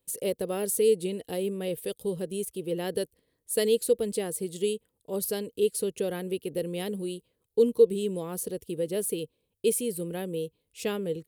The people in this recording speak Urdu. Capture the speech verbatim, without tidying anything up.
اس اعتبار سے جن ائمہ فقہ و حدیث کی ولادت سنہ ایک سو پنچاس ہجری اور سنہ ایک سو چورانوے کے درمیان ہوئی ان کو بھی معاصرت کی وجہ سے اسی زمرہ میں شامل